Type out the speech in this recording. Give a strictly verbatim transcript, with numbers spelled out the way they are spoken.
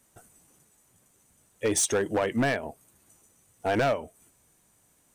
A straight white male. I know.